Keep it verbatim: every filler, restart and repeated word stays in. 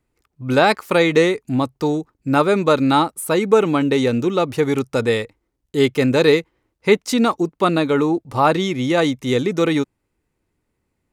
black Friday ಮತ್ತು ನವೆಂಬರ್ನ cyber ಮಂಡೆಯಂದು ಲಭ್ಯವಿರುತ್ತದೆ, ಏಕೆಂದರೆ ಹೆಚ್ಚಿನ ಉತ್ಪನ್ನಗಳು ಭಾರೀ ರಿಯಾಯಿತಿಯಲ್ಲಿ ದೊರೆಯು